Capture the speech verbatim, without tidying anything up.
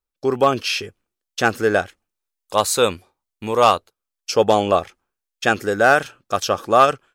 Qurban kişi, kəndlilər. Qasım, Murad, çobanlar, kəndlilər, qaçaqlar,